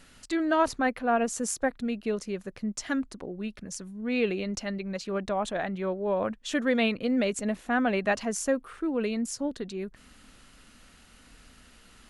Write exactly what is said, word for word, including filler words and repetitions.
Do not, my Clara, suspect me guilty of the contemptible weakness of really intending that your daughter and your ward should remain inmates in a family that has so cruelly insulted you.